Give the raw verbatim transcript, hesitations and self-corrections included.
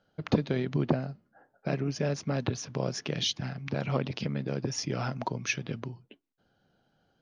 ابتدایی بودم و روزی از مدرسه بازگشتم در حالی که مداد سیاهم گم شده بود.